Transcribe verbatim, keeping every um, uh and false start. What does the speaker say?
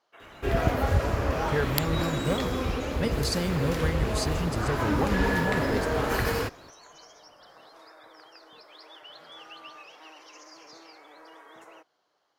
Here at Maryland Go. Make the same no-brainer decisions as over one million motorways.